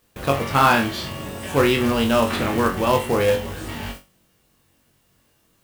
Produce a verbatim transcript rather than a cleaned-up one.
a couple times before you even really know if it's going to work well for you.